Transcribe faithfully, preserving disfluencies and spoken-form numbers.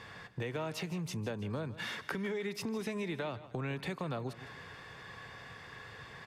내가 책임진다님은 금요일이 친구 생일이라 오늘 퇴근하고